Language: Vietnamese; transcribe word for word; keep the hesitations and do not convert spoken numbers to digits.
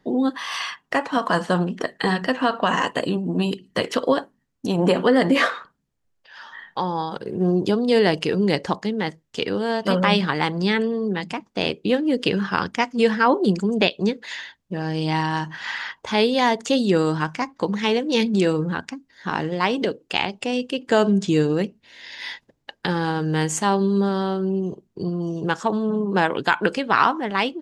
cũng cắt hoa quả dầm tại- à, cắt hoa quả tại mi- tại chỗ á, nhìn đẹp quá là đẹp. Ờ, giống như là kiểu nghệ thuật ấy mà, kiểu ờ, thấy tay Ừ. họ làm nhanh mà cắt đẹp, giống như kiểu họ cắt dưa hấu nhìn cũng đẹp nhá. Rồi à, thấy à, trái dừa họ cắt cũng hay lắm nha, dừa họ cắt họ lấy được cả cái cái cơm dừa ấy. Ờ, mà xong ờ, ừm, mà không mà gọt được cái vỏ mà lấy